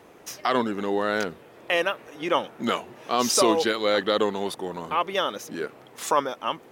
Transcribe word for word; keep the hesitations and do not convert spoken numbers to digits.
I don't even know where I am. And I, you don't? No. I'm so, so jet lagged. I don't know what's going on. I'll be honest. Yeah. From I'm